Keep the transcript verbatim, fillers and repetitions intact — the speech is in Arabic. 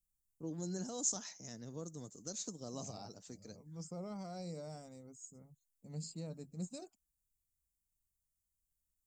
رغم ان الهوا صح يعني، برضه ما تقدرش تغلطها آه، على فكرة. بصراحة أيوة يعني، بس نمشيها ضد بس ده.